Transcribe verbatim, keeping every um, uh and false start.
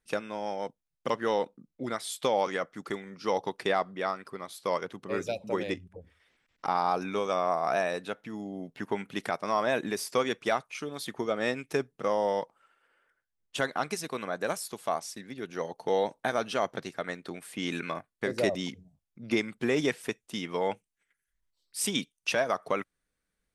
che hanno proprio una storia più che un gioco che abbia anche una storia. Tu proprio vuoi dei... Esattamente. Ah, allora è già più, più complicata. No, a me le storie piacciono sicuramente, però cioè, anche secondo me The Last of Us, il videogioco, era già praticamente un film, perché Esatto. di gameplay effettivo, sì, c'era qualcosa